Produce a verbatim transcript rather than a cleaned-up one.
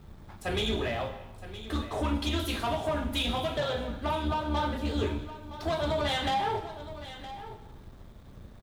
ฉันไม่อยู่แล้วคือคุณคิดดูสิครับว่าคนจริงเขาก็เดินล่อนล่อนล่อนไปที่อื่นทั่วทั้งโรงแรมแล้ว